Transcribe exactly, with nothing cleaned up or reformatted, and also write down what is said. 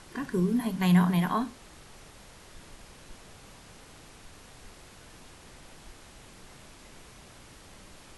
các thứ này này nọ này nọ.